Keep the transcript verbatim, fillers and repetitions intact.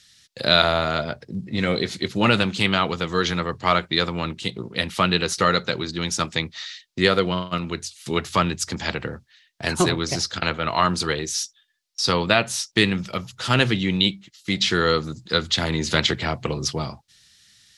uh, you know, if, if one of them came out with a version of a product, the other one came and funded a startup that was doing something, the other one would, would fund its competitor. And so oh, it was okay. this kind of an arms race. So that's been a kind of a unique feature of, of Chinese venture capital as well.